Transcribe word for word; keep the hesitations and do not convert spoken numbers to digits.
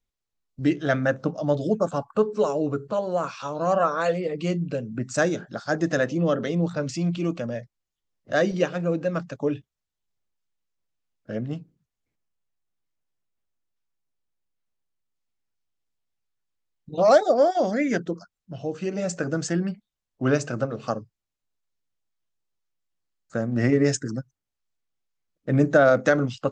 ب... لما بتبقى مضغوطه فبتطلع وبتطلع حراره عاليه جدا، بتسيح لحد ثلاثين و40 و50 كيلو كمان. اي حاجه قدامك تاكلها. فاهمني؟ اه اه هي بتبقى، ما هو في ليها استخدام سلمي وليها استخدام للحرب. فاهم؟ هي ليها استخدام ان انت بتعمل محطات